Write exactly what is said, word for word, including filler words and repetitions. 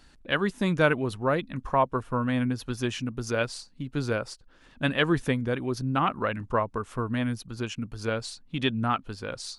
Everything that it was right and proper for a man in his position to possess, he possessed, and everything that it was not right and proper for a man in his position to possess, he did not possess.